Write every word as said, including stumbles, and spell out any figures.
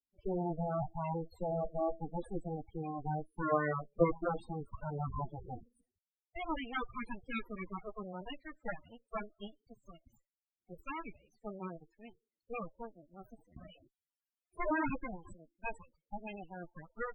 Can you verify so that the voices in the piano are for the persons cardiologist? 另外要看看教课的时候，我们是 Friday from eight to six, and Saturdays from one to three. 没有说你要自己来。这个还是我是，但是大家要verify。